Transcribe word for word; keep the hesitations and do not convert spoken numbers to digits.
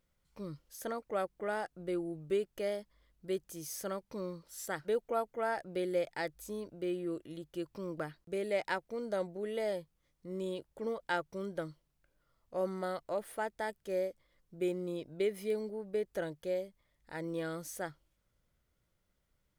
Srankula-kula be wubeke beti srankun sa. Be kula-kula bele atin beyo like kungba. Bele akundan bule ni krun akundan. Oma ofatake beni be viengu be tranke aniansa.